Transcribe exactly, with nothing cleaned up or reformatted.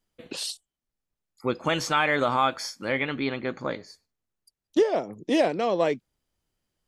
with Quinn Snyder, the Hawks, they're going to be in a good place. Yeah, yeah, no, like